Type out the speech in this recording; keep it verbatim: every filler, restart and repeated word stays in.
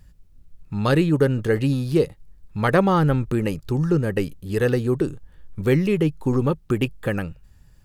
மறியுடன் றழீஇய மடமானம்பிணை துள்ளுநடை இரலையொடு வெள்ளிடைக் குழுமப் பிடிக்கணங்